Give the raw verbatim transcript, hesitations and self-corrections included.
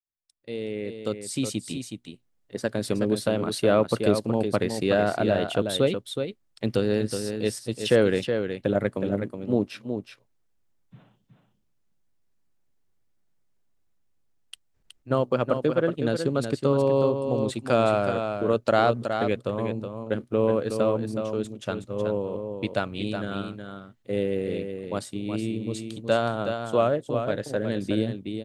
eh, Toxicity. Esa canción me gusta demasiado porque es como parecida a la de Chop Suey. Entonces, es, es, es chévere. chévere. Te la recomiendo, Te la recomiendo mucho, mucho. No, pues aparte no, pues, de el gimnasio, más que todo, como música, puro trap, trap reggaetón. reggaetón. Por ejemplo, he estado mucho escuchando, escuchando Vitamina, vitamina eh, eh, como así, así musiquita, musiquita suave, suave, como para estar en el día.